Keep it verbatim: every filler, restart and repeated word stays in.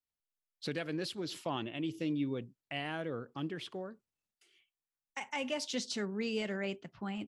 So Devin, this was fun. Anything you would add or underscore? I guess just to reiterate the point